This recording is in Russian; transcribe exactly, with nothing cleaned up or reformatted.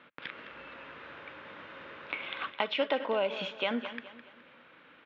А что такое ассистент?